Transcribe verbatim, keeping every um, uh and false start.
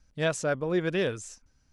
Yes, I believe it is.